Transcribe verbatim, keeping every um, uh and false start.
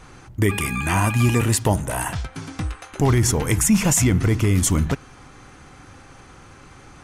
de que nadie le responda. Por eso, exija siempre que en su empresa